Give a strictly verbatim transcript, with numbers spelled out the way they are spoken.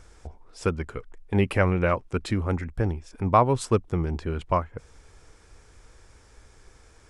said the cook, and he counted out the two hundred pennies, and Babo slipped them into his pocket.